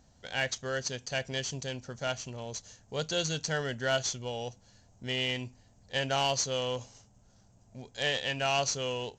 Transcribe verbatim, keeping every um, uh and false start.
experts, technicians, and professionals. What does the term addressable mean? And also, and also,